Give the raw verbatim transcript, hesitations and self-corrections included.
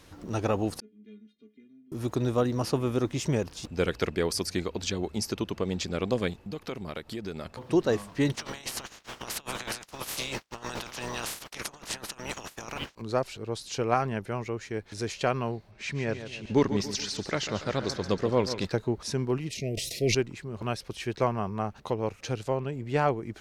Na Grabówce wykonywali masowe wyroki śmierci. Dyrektor Białostockiego Oddziału Instytutu Pamięci Narodowej dr Marek Jedynak. Tutaj w pięciu miejscach masowych egzekucji mamy do czynienia z kilkoma tysiącami ofiar. Zawsze rozstrzelania wiążą się ze ścianą śmierci. Burmistrz Supraśla Radosław Dobrowolski. Taką symboliczną stworzyliśmy. Ona jest podświetlona na kolor czerwony i biały i